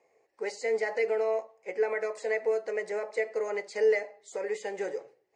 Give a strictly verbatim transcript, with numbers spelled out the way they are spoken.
Question જાતે ગણો એટલા માટે ઓપ્શન આપ્યો, તમે જવાબ ચેક કરો અને છેલ્લે સોલ્યુશન જોજો।